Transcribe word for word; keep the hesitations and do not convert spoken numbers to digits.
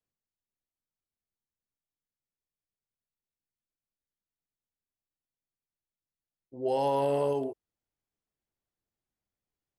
واو.